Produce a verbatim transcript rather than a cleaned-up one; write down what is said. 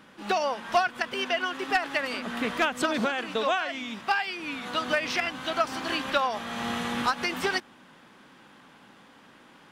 Forza Time, non ti perdere! Ma che cazzo dosso mi perdo? Dritto, vai! Vai! duecento dosso dritto! Attenzione!